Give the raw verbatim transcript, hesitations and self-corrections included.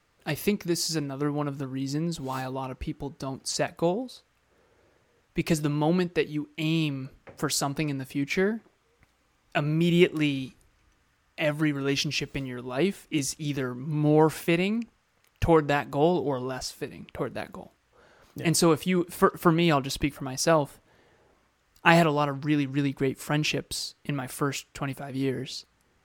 I think this is another one of the reasons why a lot of people don't set goals. Because the moment that you aim for something in the future, immediately every relationship in your life is either more fitting toward that goal or less fitting toward that goal. Yeah. And so if you, for, for me, I'll just speak for myself. I had a lot of really, really great friendships in my first twenty-five years.